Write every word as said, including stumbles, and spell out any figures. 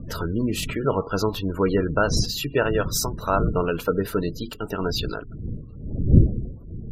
La lettre minuscule représente une voyelle basse supérieure centrale dans l'alphabet phonétique international.